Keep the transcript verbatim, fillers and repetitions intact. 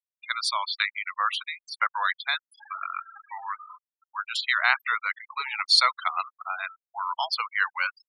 Kennesaw State University. It's February tenth. Uh, we're just here after the conclusion of SoCon, uh, and we're also here with